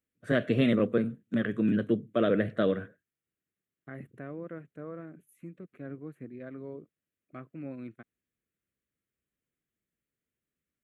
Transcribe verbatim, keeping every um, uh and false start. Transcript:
O sea, ¿qué género, pues, me recomiendas tú para verla a esta hora? A esta hora, a esta hora, siento que algo sería algo más como